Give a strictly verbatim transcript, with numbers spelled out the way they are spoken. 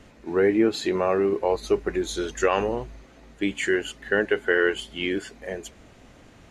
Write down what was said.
Radio Cymru also produces drama, features, current affairs, youth and sports.